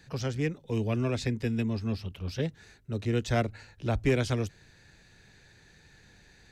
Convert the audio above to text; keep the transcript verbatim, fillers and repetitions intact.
cosas bien o igual no las entendemos nosotros, ¿eh? No quiero echar las piedras a los...